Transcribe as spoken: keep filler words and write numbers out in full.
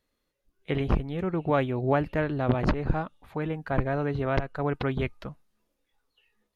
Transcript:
El ingeniero uruguayo Walter Lavalleja fue el encargado de llevar a cabo el proyecto.